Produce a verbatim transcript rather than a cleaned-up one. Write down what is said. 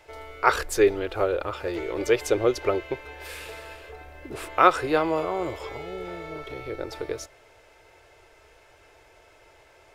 achtzehn Metall, ach hey, und sechzehn Holzplanken. Uff, ach, hier haben wir auch noch. Oh, die habe ich ja ganz vergessen.